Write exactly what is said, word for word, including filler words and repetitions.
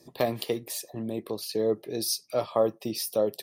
Pancakes and maple syrup is a hearty start to